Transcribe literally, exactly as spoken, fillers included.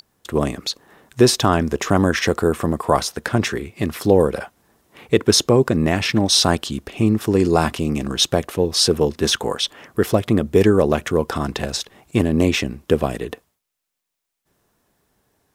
Williams. This time the tremor shook her from across the country in Florida. It bespoke a national psyche painfully lacking in respectful civil discourse, reflecting a bitter electoral contest in a nation divided.